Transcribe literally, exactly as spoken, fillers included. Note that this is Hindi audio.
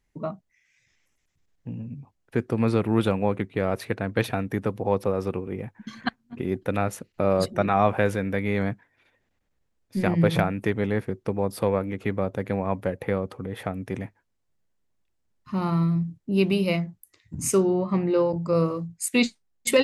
होगा। हम्म, फिर तो मैं ज़रूर जाऊंगा, क्योंकि आज के टाइम पे शांति तो बहुत ज़्यादा ज़रूरी है। कि इतना स- अ, जी। तनाव है ज़िंदगी में। यहाँ पे हम्म। शांति मिले फिर तो बहुत सौभाग्य की बात है कि वहाँ आप बैठे और थोड़ी शांति लें। हाँ, ये भी है। सो हम लोग स्पिरिचुअल